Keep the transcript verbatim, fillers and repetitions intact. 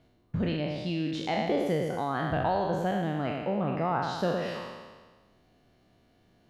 putting a huge emphasis on, but all of a sudden I'm like, oh my gosh. So